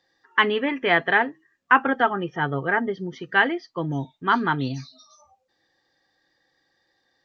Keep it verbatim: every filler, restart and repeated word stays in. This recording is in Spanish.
A nivel teatral, ha protagonizado grandes musicales como "Mamma Mia!